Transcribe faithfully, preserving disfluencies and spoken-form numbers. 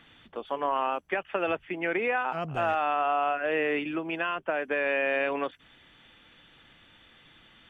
Sono a Piazza della Signoria, uh, è illuminata ed è uno